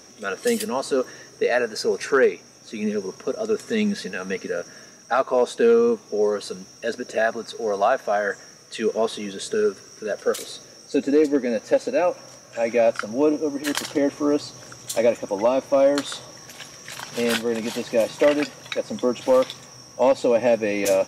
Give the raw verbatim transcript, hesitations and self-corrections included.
amount of things. And also they added this little tray, so you can be able to put other things, you know, make it a alcohol stove or some Esbit tablets or a live fire to also use a stove for that purpose. So today we're going to test it out. I got some wood over here prepared for us. I got a couple live fires, and we're going to get this guy started. Got some birch bark. Also, I have a uh,